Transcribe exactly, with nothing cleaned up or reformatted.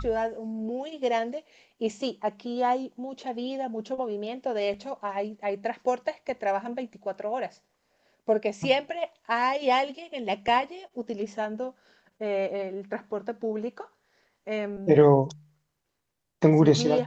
ciudad muy grande y sí, aquí hay mucha vida, mucho movimiento. De hecho, hay, hay transportes que trabajan veinticuatro horas, porque siempre hay alguien en la calle utilizando eh, el transporte público. Em, Pero tengo curiosidad.